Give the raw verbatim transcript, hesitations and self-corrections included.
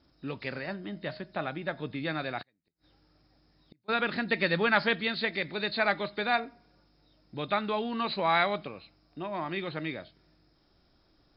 lo que realmente afecta a la vida cotidiana de la gente. Y puede haber gente que de buena fe piense que puede echar a cospedal votando a unos o a otros. No, amigos y amigas.